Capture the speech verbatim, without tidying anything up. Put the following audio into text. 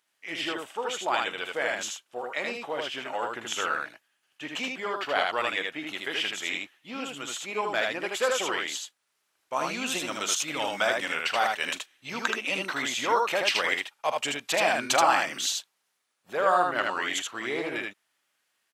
is your first line of defense for any question or concern. To keep your trap running at peak efficiency, use mosquito magnet accessories. By using a mosquito magnet attractant, you can increase your catch rate up to ten times. There are memories created